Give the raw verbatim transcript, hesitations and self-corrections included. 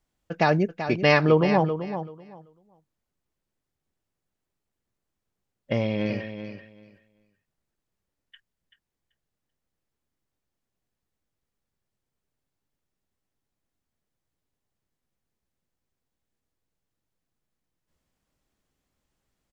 cao nhất Việt Nam luôn đúng không? À,